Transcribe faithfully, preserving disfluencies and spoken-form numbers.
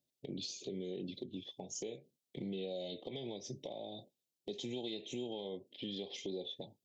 du système éducatif français. Mais euh, quand même, ouais, c'est pas. Il y a toujours, il y a toujours euh, plusieurs choses à faire.